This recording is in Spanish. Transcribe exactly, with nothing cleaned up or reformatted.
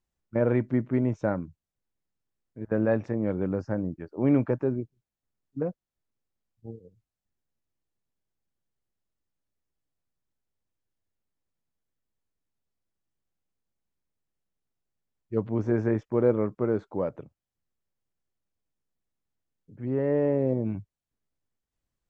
Merry, Pippin y Sam. Esa es la del Señor de los Anillos. Uy, ¿nunca te has visto? ¿La? Oh. Yo puse seis por error, pero es cuatro. Bien.